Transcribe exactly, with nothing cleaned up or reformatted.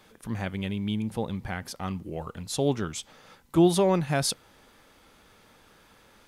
from having any meaningful impacts on war and soldiers. Gülzow and Hess